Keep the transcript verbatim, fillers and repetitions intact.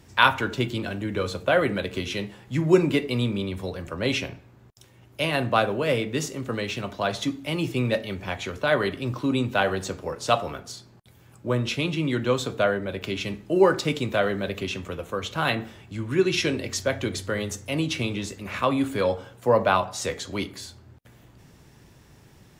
after taking a new dose of thyroid medication, you wouldn't get any meaningful information. And by the way, this information applies to anything that impacts your thyroid, including thyroid support supplements. When changing your dose of thyroid medication or taking thyroid medication for the first time, you really shouldn't expect to experience any changes in how you feel for about six weeks.